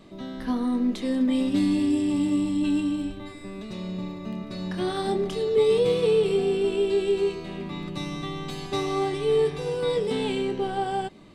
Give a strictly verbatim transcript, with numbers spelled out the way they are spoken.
Come to me, come to me, all you who labor